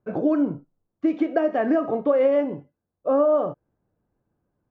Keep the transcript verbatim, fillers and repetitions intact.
คุณที่คิดได้แต่เรื่องของตัวเองเออ